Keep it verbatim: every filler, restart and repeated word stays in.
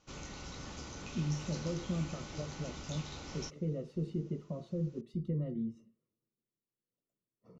Il s'est rejoint par Jacques Lacan et crée la Société française de psychanalyse.